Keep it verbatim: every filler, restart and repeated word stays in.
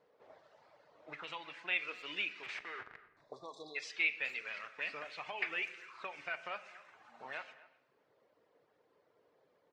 Because all the flavour of the leek will sure it's not going to escape anywhere, okay? So that's a whole leek, salt and pepper. Yeah.